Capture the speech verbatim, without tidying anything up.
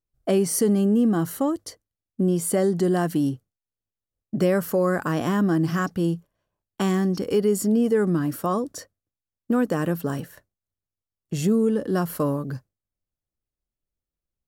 et ce n'est ni ma faute, ni celle de la vie. Therefore I am unhappy, and it is neither my fault, nor that of life. Jules Laforgue.